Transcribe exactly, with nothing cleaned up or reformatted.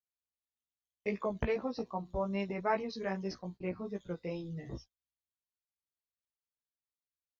El complejo se compone de varios grandes complejos de proteínas.